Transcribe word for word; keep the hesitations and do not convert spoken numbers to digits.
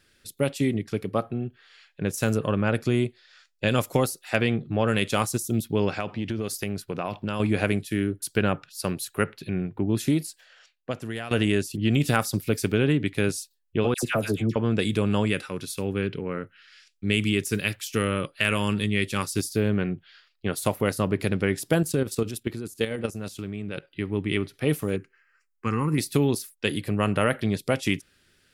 spreadsheet and you click a button and it sends it automatically. And of course, having modern H R systems will help you do those things without now you having to spin up some script in Google Sheets. But the reality is you need to have some flexibility because you always have this problem that you don't know yet how to solve it, or maybe it's an extra add-on in your H R system and you know software is now becoming very expensive. So just because it's there doesn't necessarily mean that you will be able to pay for it. But a lot of these tools that you can run directly in your spreadsheets,